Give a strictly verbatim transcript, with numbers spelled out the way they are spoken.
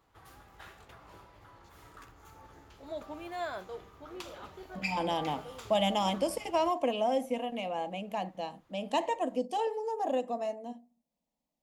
어머, 고민아, 너 고민이 앞에 사는 No, no, no. Bueno, no, entonces vamos por el lado de Sierra Nevada. Me encanta. Me encanta porque todo el mundo me recomienda.